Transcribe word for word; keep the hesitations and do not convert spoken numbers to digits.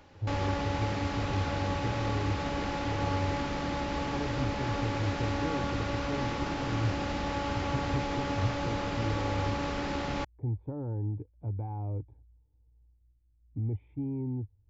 concerned about machines